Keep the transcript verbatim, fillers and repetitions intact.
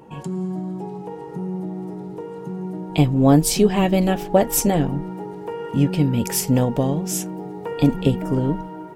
And once you have enough wet snow, you can make snowballs, an igloo,